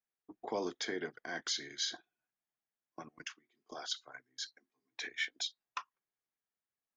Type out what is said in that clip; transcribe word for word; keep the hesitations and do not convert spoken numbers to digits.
Qualitative axes on which we can classify these implementations.